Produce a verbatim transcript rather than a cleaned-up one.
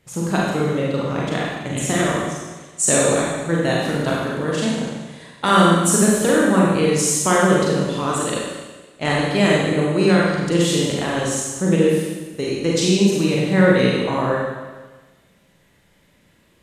some cut through amygdala hijack and sounds. So I heard that from Doctor Boroshenko. Um, so the third one is spiraling to the positive. And again, you know, we are conditioned as primitive, the, the genes we inherited are